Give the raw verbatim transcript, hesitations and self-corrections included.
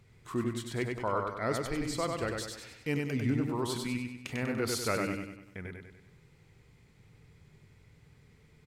recruited to take part as paid subjects in a university cannabis study in it.